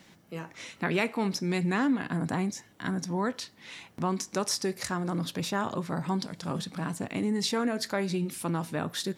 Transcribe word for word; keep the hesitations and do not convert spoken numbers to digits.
Ja. Nou, jij komt met name aan het eind aan het woord. Want dat stuk gaan we dan nog speciaal over handartrose praten. En in de show notes kan je zien vanaf welk stuk